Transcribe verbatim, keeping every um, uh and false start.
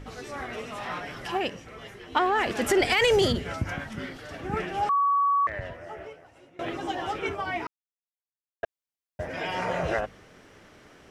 Okay. Alright, it's an enemy!